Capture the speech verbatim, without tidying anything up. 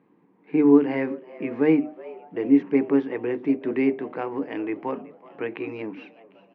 He would have evaded the newspaper's ability today to cover and report breaking news.